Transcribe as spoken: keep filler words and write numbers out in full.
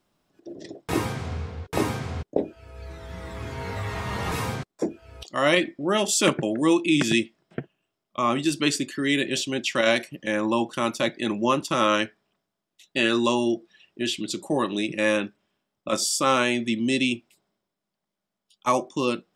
All right, real simple, real easy. Uh, you just basically create an instrument track and load Kontakt in one time and load instruments accordingly and assign the MIDI output